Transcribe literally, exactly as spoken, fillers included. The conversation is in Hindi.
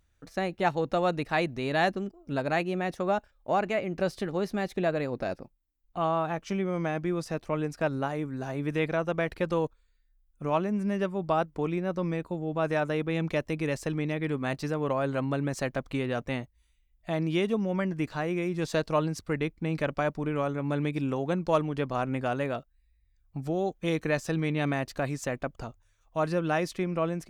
क्या होता हुआ दिखाई दे रहा है तुमको? लग रहा है कि ये मैच होगा? और क्या इंटरेस्टेड हो इस मैच के लिए अगर ये होता है तो? एक्चुअली uh, मैं भी वो सेथ रॉलिंस का लाइव लाइव ही देख रहा था बैठ के, तो रॉलिंस ने जब वो बात बोली ना तो मेरे को वो बात याद आई। भाई हम कहते हैं कि रेसलमेनिया के जो मैचेस हैं वो रॉयल रंबल में सेटअप किए जाते हैं, एंड ये जो मोमेंट दिखाई गई जो सेथ रॉलिंस प्रिडिक्ट नहीं कर पाया पूरी रॉयल रंबल में कि लोगन पॉल मुझे बाहर निकालेगा, वो एक रेसलमेनिया मैच का ही सेटअप था। और जब लाइव स्ट्रीम रॉलिंस